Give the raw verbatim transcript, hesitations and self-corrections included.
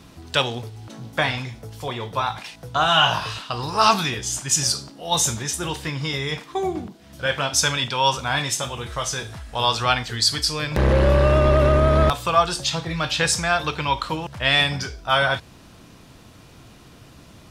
double bang for your buck. Ah, I love this. This is awesome. This little thing here, whoo, it opened up so many doors, and I only stumbled across it while I was riding through Switzerland. I thought I'll just chuck it in my chest mount, looking all cool, and I, I